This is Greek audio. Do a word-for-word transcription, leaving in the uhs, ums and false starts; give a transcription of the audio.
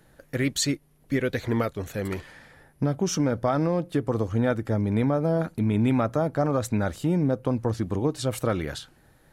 ρήψη πυροτεχνημάτων, Θέμη. Να ακούσουμε πάνω και πρωτοχρονιάτικα μηνύματα, μηνύματα κάνοντας την αρχή με τον Πρωθυπουργό της Αυστραλίας.